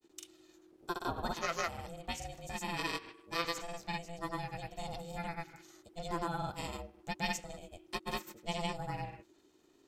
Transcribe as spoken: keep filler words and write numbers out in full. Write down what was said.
You know, basically,